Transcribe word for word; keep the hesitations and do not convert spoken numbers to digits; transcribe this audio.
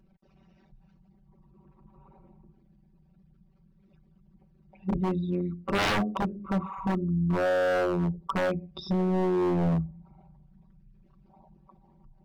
Результаты по футболу какие?